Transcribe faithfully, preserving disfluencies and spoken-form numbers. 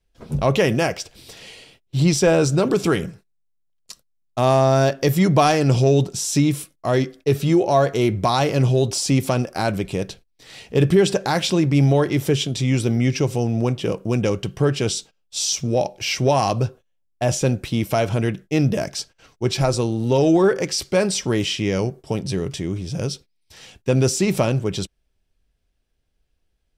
Okay, next. He says, number three, uh, if you buy and hold C F, are if you are a buy and hold C fund advocate, it appears to actually be more efficient to use the mutual fund window, window to purchase Schwab S and P five hundred index, which has a lower expense ratio, zero point zero two, he says, than the C fund, which is